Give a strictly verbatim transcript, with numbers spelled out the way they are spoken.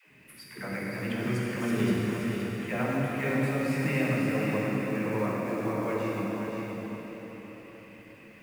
Explicar tecnicamente, mas explica mais isso. Que era muito que era nos cinemas,